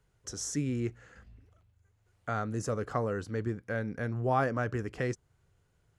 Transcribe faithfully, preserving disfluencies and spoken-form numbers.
to see um, these other colors, maybe, and, and why it might be the case.